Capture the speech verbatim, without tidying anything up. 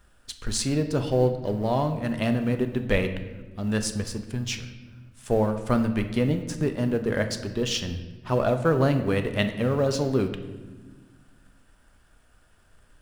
proceeded to hold a long and animated debate on this misadventure. For from the beginning to the end of their expedition, however languid and irresolute